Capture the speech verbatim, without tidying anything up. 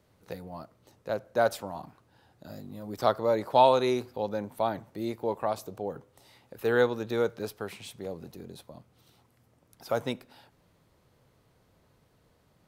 they want. That, that's wrong. Uh, you know, we talk about equality, well then fine, be equal across the board. If they're able to do it, this person should be able to do it as well. So I think